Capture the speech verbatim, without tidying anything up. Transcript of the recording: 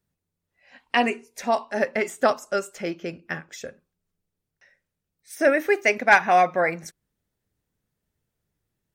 And it, to- it stops us taking action. So if we think about how our brains